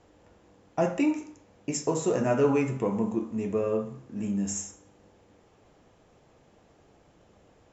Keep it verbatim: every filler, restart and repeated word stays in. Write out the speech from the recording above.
I think it's also another way to promote good neighbourliness